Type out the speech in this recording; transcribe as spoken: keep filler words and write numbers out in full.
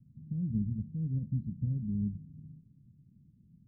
Cardboard, just a folded up piece of cardboard.